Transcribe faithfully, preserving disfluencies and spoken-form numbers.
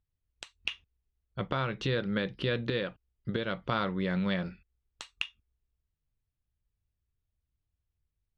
Aparacel med ki adek bedo apar wiye angwen.